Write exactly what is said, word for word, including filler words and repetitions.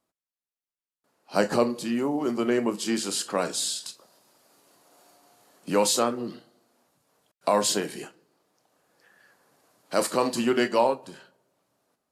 I come to you in the name of Jesus Christ, your Son, our Savior. I've come to you, dear God,